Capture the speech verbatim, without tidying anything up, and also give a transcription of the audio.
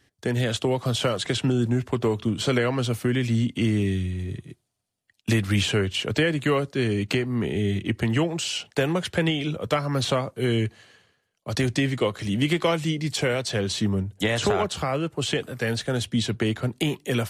den her store koncern skal smide et nyt produkt ud, så laver man selvfølgelig lige øh, lidt research. Og det har de gjort øh, gennem øh, Opinions Danmarks panel, og der har man så, øh, og det er jo det, vi godt kan lide. Vi kan godt lide de tørre tal, Simon. Ja, toogtredive procent af danskerne spiser bacon en eller